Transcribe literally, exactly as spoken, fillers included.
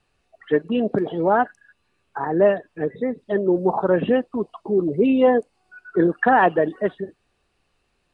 جادين في الحوار على اساس انه مخرجاته تكون هي القاعده الاساسيه